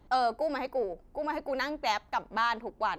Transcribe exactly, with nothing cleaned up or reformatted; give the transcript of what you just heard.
เออกู้มาให้กูกู้มาให้กูนั่งแกร็บกลับบ้านทุกวัน